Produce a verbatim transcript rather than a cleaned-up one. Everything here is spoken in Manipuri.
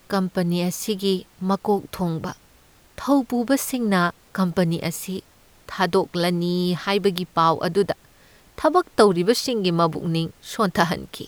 ꯀꯝꯄꯅꯤ ꯑꯁꯤꯒꯤ ꯃꯀꯣꯛ ꯊꯣꯡꯕ ꯊꯧꯄꯨꯕꯁꯤꯡꯅ ꯀꯝꯄꯅꯤ ꯑꯁꯤ ꯊꯥꯗꯣꯛꯂꯅꯤ ꯍꯥꯏꯕꯒꯤ ꯄꯥꯎ ꯑꯗꯨꯅ ꯊꯕꯛ ꯇꯧꯔꯤꯕꯁꯤꯡꯒꯤ ꯃꯕꯨꯛꯅꯤꯡ ꯁꯣꯟꯊꯍꯟꯈꯤ ꯫